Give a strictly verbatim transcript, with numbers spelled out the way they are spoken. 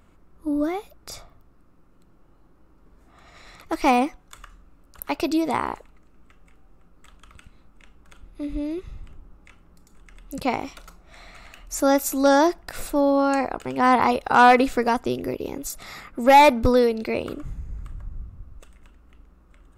What? Okay. I could do that. Mm-hmm. Okay. So let's look for, oh my god, I already forgot the ingredients. Red, blue, and green.